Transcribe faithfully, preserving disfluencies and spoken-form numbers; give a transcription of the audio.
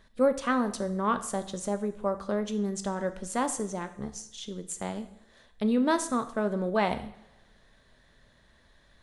"Your talents are not such as every poor clergyman's daughter possesses, Agnes," she would say, "and you must not throw them away.